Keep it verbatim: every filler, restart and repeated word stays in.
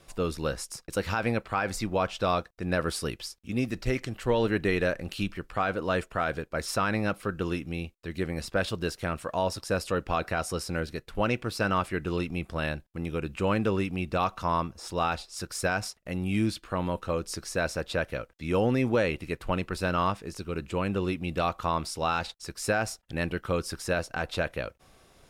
those lists. It's like having a privacy watchdog that never sleeps. You need to take control of your data and keep your private life private by signing up for Delete Me. They're giving a special discount for all Success Story podcast listeners. Get twenty percent off your Delete Me plan when you go to joindeleteme.com slash success and use promo code success at checkout. The only way to get twenty percent off is to go to joindeleteme.com slash success and enter code success at checkout.